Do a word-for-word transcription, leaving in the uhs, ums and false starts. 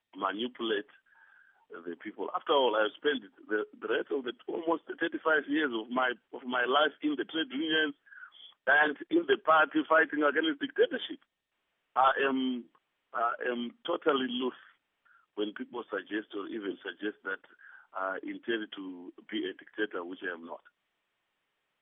manipulate the people. After all, I've spent the, the rest of the almost thirty-five years of my of my life in the trade unions and in the party fighting against dictatorship. I am I am totally loose when people suggest or even suggest that I intend to be a dictator, which I am not.